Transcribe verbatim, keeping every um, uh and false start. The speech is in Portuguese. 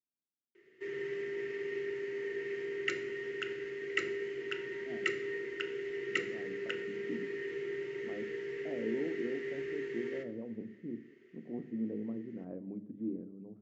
Realmente não consigo nem imaginar, é muito dinheiro. Não